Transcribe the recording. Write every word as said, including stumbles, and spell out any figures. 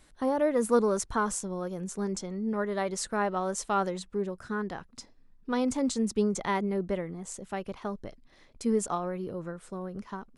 I uttered as little as possible against Linton, nor did I describe all his father's brutal conduct, my intentions being to add no bitterness, if I could help it, to his already overflowing cup.